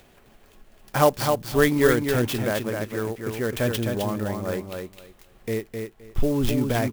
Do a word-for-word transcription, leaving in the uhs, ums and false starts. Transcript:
help help bring your attention back. Like if your if your attention's wandering, like it it pulls you back